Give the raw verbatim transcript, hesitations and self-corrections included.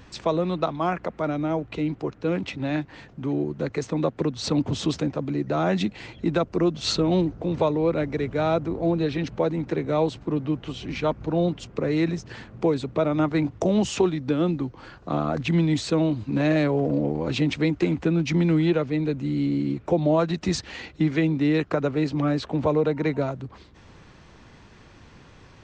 Falando da marca Paraná, o que é importante, né, do, da questão da produção com sustentabilidade e da produção com valor agregado, onde a gente pode entregar os produtos já prontos para eles, pois o Paraná vem consolidando a diminuição, né, ou a gente vem tentando diminuir a venda de commodities e vender cada vez mais com valor agregado.